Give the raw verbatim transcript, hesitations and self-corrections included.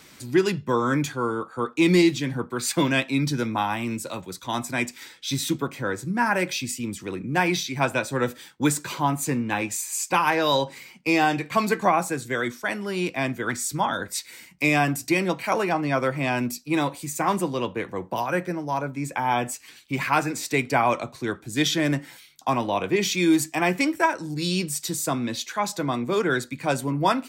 really burned her her image and her persona into the minds of Wisconsinites. She's super charismatic. She seems really nice. She has that sort of Wisconsin nice style and comes across as very friendly and very smart. And Daniel Kelly, on the other hand, you know, he sounds a little bit robotic in a lot of these ads. He hasn't staked out a clear position on a lot of issues. And I think that leads to some mistrust among voters, because when one